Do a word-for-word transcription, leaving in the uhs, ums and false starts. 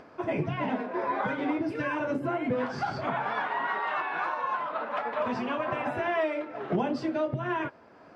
Right. But you need to stay out of the sun, bitch. Because you know what they say, once you go black,